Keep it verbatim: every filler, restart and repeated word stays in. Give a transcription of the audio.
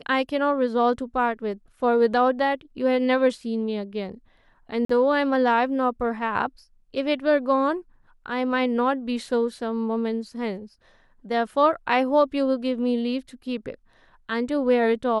I cannot resolve to part with, for without that you had never seen me again. And though I am alive now perhaps, if it were gone, I might not be so some moments hence. Therefore I hope you will give me leave to keep it, and to wear it all.